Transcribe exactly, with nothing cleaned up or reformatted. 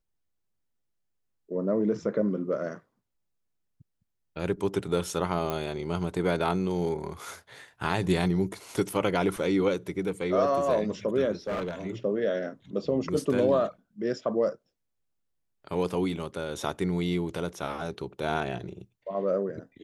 وناوي لسه اكمل بقى يعني. هاري بوتر ده الصراحة يعني مهما تبعد عنه عادي يعني ممكن تتفرج عليه في أي وقت كده، في أي وقت اه اه زهقان مش تفتح طبيعي تتفرج الصراحة، هو مش عليه. طبيعي يعني، بس هو مشكلته ان هو نوستالجيا. بيسحب وقت. هو طويل، هو تا- ساعتين وي وثلاث ساعات وبتاع يعني. صعب قوي يعني.